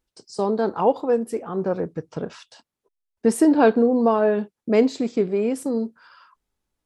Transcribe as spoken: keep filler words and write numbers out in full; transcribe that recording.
sondern auch, wenn sie andere betrifft. Wir sind halt nun mal menschliche Wesen